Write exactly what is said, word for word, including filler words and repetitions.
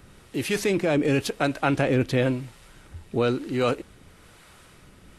If you think I'm anti-Eritrean, well, you are